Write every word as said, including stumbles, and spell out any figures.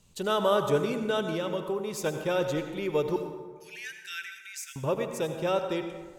રચનામાં જનીનના નિયામકોની સંખ્યા જેટલી વધુ બુલિયન કાર્યોની સંભવિત સંખ્યા તેટલી